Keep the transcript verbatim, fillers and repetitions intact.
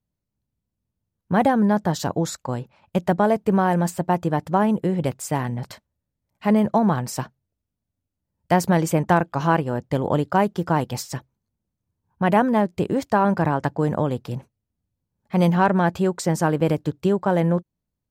Madame Natasha uskoi, että balettimaailmassa pätivät vain yhdet säännöt. Hänen omansa. Täsmällisen tarkka harjoittelu oli kaikki kaikessa. Madame näytti yhtä ankaralta kuin olikin. Hänen harmaat hiuksensa oli vedetty tiukalle nut,